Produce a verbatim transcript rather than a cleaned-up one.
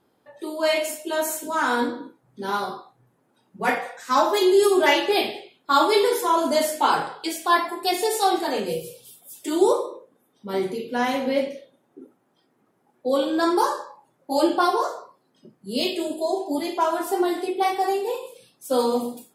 two x plus one. Now, what? How will you write it? How will you solve this part? इस part को कैसे solve करेंगे? two multiply with whole number, whole power. ये two को पूरे power से multiply करेंगे. So